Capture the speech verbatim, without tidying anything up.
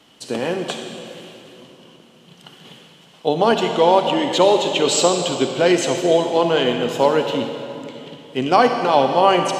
Stand. Almighty God, you exalted your Son to the place of all honor and authority. Enlighten our minds